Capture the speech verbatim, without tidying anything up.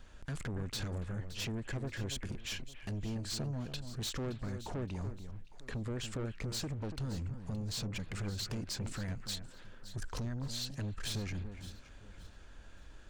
Afterwards, however, she recovered her speech, and being somewhat restored by a cordial, conversed for a considerable time on the subject of her estates in France, with clearness and precision.